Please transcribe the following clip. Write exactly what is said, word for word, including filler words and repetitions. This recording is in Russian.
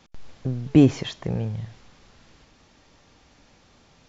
Бесишь ты меня.